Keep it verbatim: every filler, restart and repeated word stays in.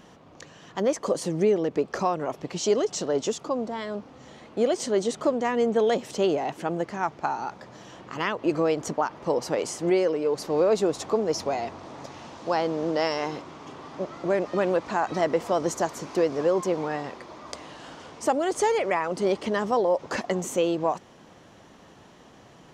And this cuts a really big corner off because you literally just come down, you literally just come down in the lift here from the car park and out you go into Blackpool, so it's really useful. We always used to come this way when, uh, when, when we parked there before they started doing the building work. So I'm going to turn it round and you can have a look and see what